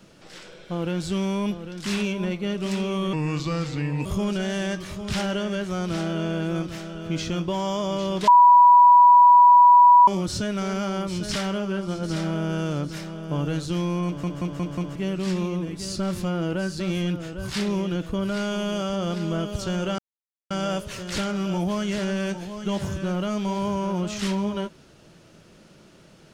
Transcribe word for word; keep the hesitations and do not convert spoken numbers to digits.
آرزوم اینه که روز از این خونه پر بزنم پیش بابا حسنم سر بزنم. آرزوم یه روز سفر از این خونه کنم، وقت رفتن موهای دخترم و شونه